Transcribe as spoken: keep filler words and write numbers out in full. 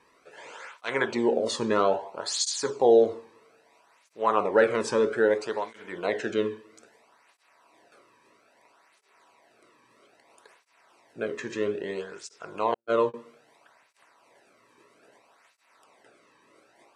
I'm going to do also now a simple one on the right-hand side of the periodic table. I'm going to do nitrogen. Nitrogen is a nonmetal.